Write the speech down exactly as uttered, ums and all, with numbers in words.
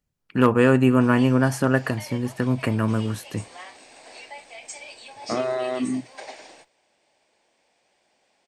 Lo veo y digo, no hay ninguna sola canción de este álbum que no me guste. Am,